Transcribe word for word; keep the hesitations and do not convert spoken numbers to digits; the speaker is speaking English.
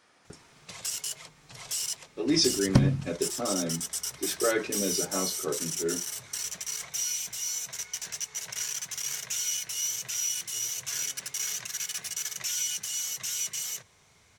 The lease agreement at the time described him as a house carpenter.